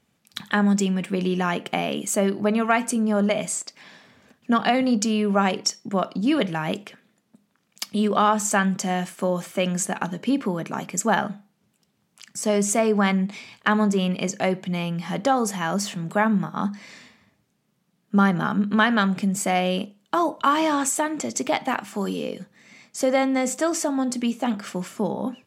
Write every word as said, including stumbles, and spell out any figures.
Amandine would really like A. So when you're writing your list, not only do you write what you would like, you ask Santa for things that other people would like as well. So say when Amandine is opening her doll's house from Grandma, my mum, my mum can say, oh, I asked Santa to get that for you. So then there's still someone to be thankful for,